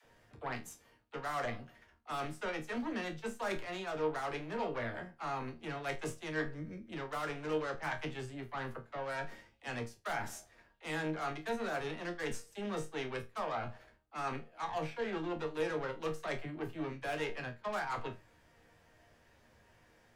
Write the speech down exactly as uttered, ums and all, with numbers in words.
points, the routing. Um, so it's implemented just like any other routing middleware, um, you know, like the standard, you know, routing middleware packages that you find for Koa and Express. And um, because of that, it integrates seamlessly with Koa. Um, I'll show you a little bit later what it looks like if you embed it in a Koa application.